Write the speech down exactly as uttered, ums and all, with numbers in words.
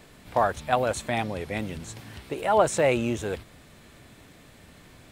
Parts L S family of engines. The L S A uses a